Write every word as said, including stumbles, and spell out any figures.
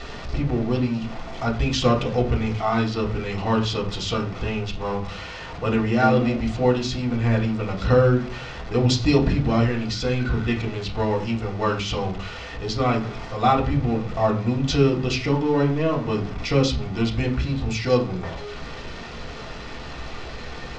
people really, I think, start to open their eyes up and their hearts up to certain things, bro. But in reality, before this even had even occurred, there was still people out here in these same predicaments, bro, or even worse. So it's like a lot of people are new to the struggle right now, but trust me, there's been people struggling.